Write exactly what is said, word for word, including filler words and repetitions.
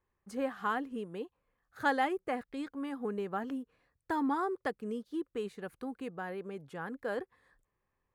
مجھے حال ہی میں خلائی تحقیق میں ہونے والی تمام تکنیکی پیش رفتوں کے بارے میں جان کر